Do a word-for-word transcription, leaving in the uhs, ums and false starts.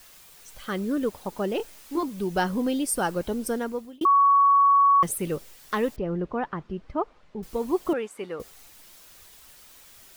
স্থানীয় লোকসকলে মোক দুবাহু মেলি স্বাগতম জনাব বুলি আছিলোঁ আৰু তেওঁলোকৰ আতিথ্য উপভোগ কৰিছিলোঁ।